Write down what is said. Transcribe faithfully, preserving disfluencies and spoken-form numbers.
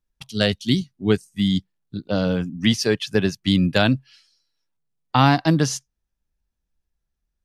lately with the uh, research that has been done. I understand